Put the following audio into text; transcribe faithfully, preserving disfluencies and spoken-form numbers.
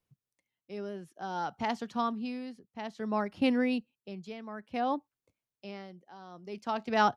It was uh, Pastor Tom Hughes, Pastor Mark Henry, and Jan Markell. And um, they talked about